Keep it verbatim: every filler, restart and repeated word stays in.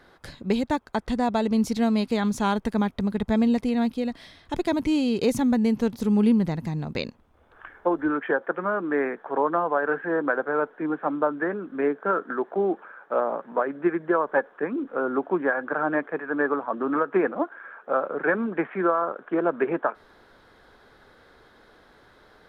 බෙහෙතක් අත්හදා බලමින් සිටිනවා මේක යම් සාර්ථක මට්ටමකට පැමිණලා තියෙනවා කියලා. අපි කැමති ඒ සම්බන්ධයෙන් තොරතුරු මුලින්ම දැනගන්න ඔබෙන්. ඔව් දිලක්ෂ, ඇත්තටම මේ කොරෝනා වෛරසය මැඩ පැවැත්වීම සම්බන්ධයෙන් මේක ලොකු වෛද්‍ය විද්‍යාව පැත්තෙන් ලොකු ජයග්‍රහණයක් හැටියට මේගොල්ලෝ හඳුන්වලා තියෙනවා. රෙම්ඩෙසිවිර් කියලා බෙහෙතක්